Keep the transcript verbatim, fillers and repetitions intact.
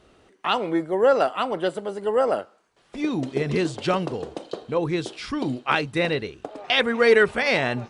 I want to be a gorilla. I want to dress up as a gorilla. Few in his jungle know his true identity. Every Raider fan